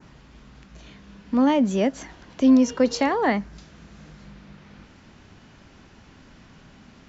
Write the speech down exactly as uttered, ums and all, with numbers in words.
молодец, ты не скучала?